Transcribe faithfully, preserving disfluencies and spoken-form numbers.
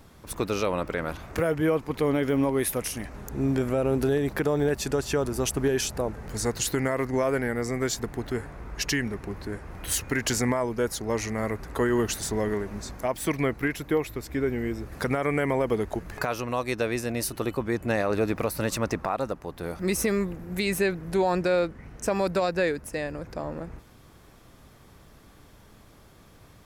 Srpsku državu, na primjer? Pre bi otputovao negde mnogo istočnije. Verujem da nikad oni neće doći ovde, zašto bi ja išao tamo? Pa zato što je narod gladan, ja ne znam da će da putuje. S čim da putuje? To su priče za malu decu, lažu narod, kao i uvek što su lagali. Apsurdno je pričati uopšte o skidanju vize, kad narod nema leba da kupi. Kažu mnogi da vize nisu toliko bitne, ali ljudi prosto neće imati para da putuju. Mislim, vize onda samo dodaju cenu tome.